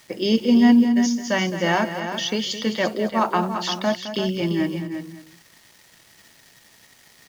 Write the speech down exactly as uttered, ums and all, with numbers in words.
Ehingen ist sein Werk Geschichte der Oberamtsstadt Ehingen.